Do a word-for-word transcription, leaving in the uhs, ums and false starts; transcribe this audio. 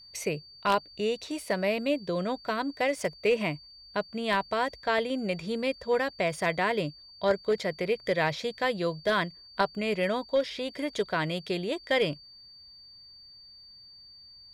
से आप एक ही समय में दोनों काम कर सकते हैं, अपनी आपातकालीन निधि में थोड़ा पैसा डालें और कुछ अतिरिक्त राशि का योगदान अपने ऋणों को शीघ्र चुकाने के लिए करें।